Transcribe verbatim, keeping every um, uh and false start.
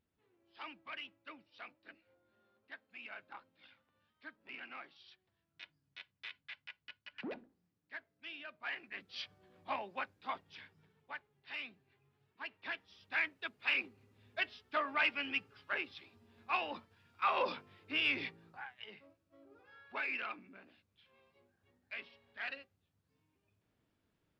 Somebody do something. Get me a doctor. Get me a nurse. Get me a bandage. Oh, what torture. What pain. I can't stand the pain. It's driving me crazy. Oh, oh, he... Uh, wait a minute. Is that it?